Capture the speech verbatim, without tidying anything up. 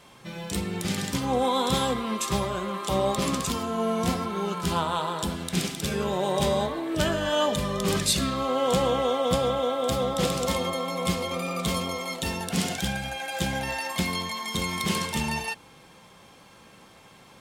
暖春风烛塔，永乐无穷。